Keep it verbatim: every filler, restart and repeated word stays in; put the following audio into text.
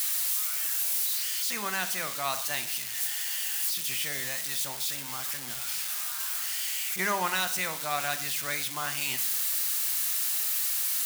See, when I tell God thank you, Sister Sherry, that just don't seem like enough. You know, when I tell God, I just raise my hand.